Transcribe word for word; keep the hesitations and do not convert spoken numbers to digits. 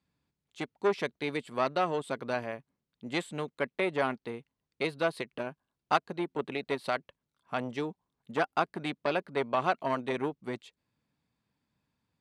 ਚਿਪਕੂ ਸ਼ਕਤੀ ਵਿੱਚ ਵਾਧਾ ਹੋ ਸਕਦਾ ਹੈ, ਜਿਸ ਨੂੰ ਕੱਟੇ ਜਾਣ 'ਤੇ ਇਸ ਦਾ ਸਿੱਟਾ ਅੱਖ ਦੀ ਪੁਤਲੀ 'ਤੇ ਸੱਟ, ਹੰਝੂ ਜਾਂ ਅੱਖ ਦੀ ਪਲਕ ਦੇ ਬਾਹਰ ਆਉਣ ਦੇ ਰੂਪ ਵਿੱਚ